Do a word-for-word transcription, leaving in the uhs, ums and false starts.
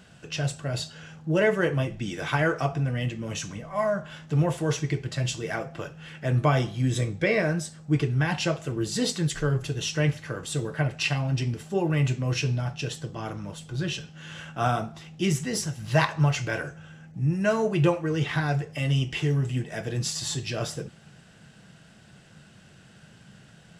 a chest press, whatever it might be. The higher up in the range of motion we are, the more force we could potentially output. And by using bands, we can match up the resistance curve to the strength curve. So we're kind of challenging the full range of motion, not just the bottommost position. Um, is this that much better? No, we don't really have any peer-reviewed evidence to suggest that